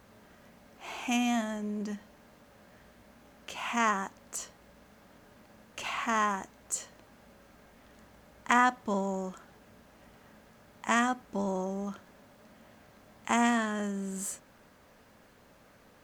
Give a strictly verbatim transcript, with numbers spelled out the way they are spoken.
hand, cat, cat, apple, apple, as,